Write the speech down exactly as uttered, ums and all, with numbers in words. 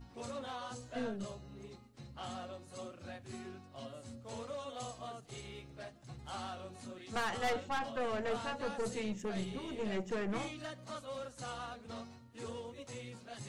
Koronát feldobni, háromszor repült az corona az égbe, háromszor is. Ma l'hai fatto, l'hai fatto così in solitudine, cioè no? Így lett az országnak jó vitézvezér.